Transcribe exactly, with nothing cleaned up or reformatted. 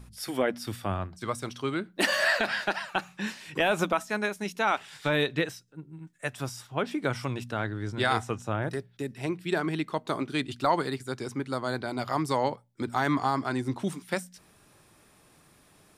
zu weit zu fahren. Sebastian Ströbel? Ja, Sebastian, der ist nicht da, weil der ist etwas häufiger schon nicht da gewesen ja, in letzter Zeit. Der, der hängt wieder am Helikopter und dreht. Ich glaube, ehrlich gesagt, der ist mittlerweile da in der Ramsau mit einem Arm an diesen Kufen fest.